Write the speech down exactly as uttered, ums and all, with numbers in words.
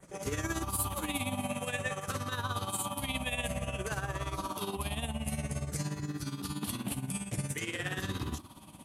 Hear it scream when it come out screaming like the wind. The end.